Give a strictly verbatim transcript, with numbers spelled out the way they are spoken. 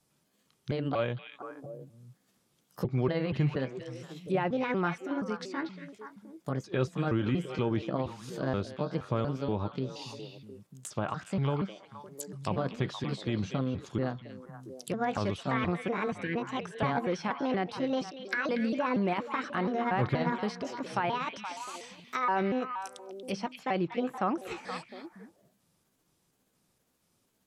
Nebenbei. Gucken, wo der Weg hinführt. Ja, wie lange machst du Musik schon? Das erste Mal Release, glaube ich, auf äh, Spotify und so habe ich zwanzig achtzehn, glaube ich. Aber Texte geschrieben schon früher. Ich wollte also fragen, sind alles deine Texte? Also ich habe mir natürlich alle Lieder mehrfach angehört, okay. Und richtig gefeiert. Ähm, ich habe zwei Lieblingssongs.